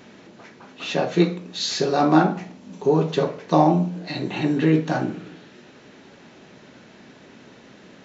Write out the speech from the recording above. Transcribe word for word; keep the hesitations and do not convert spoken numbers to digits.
Shaffiq Selamat, Goh Chok Tong and Henry Tan.